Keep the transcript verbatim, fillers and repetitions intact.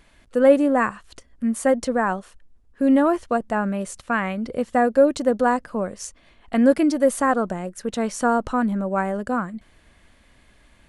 The lady laughed, and said to Ralph, Who knoweth what thou mayst find, if thou go to the black horse, and look into the saddlebags which I saw upon him a while agone?